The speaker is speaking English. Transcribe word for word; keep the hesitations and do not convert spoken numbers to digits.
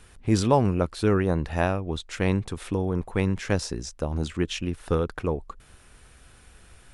His long, luxuriant hair was trained to flow in quaint tresses down his richly furred cloak.